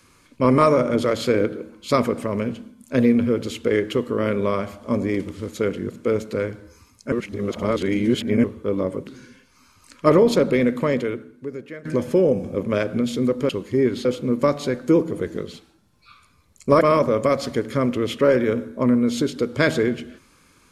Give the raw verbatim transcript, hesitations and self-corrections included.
My mother, as I said, suffered from it, and in her despair took her own life on the eve of her thirtieth birthday. Used in her beloved. I'd also been acquainted with a gentler form of madness in the person of his, person of Wacek Wilkowicz's. Like my father, Wacek had come to Australia on an assisted passage